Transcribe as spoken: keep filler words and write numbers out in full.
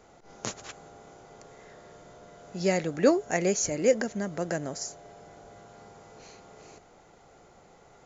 я люблю олеся олеговна богонос